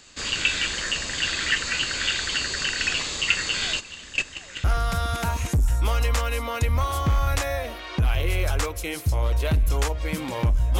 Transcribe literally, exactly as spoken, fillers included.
Uh, money, money, money, money. Like, hey, I'm looking for jet to open more.